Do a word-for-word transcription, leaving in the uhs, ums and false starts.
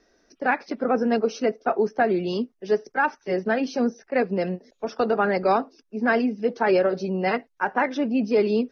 W trakcie prowadzonego śledztwa ustalili, że sprawcy znali się z krewnym poszkodowanego i znali zwyczaje rodzinne, a także wiedzieli,